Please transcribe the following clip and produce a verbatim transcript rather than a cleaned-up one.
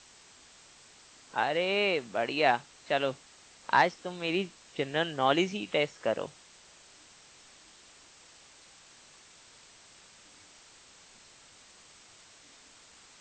अरे बढ़िया। चलो आज तुम मेरी जनरल नॉलेज ही टेस्ट करो।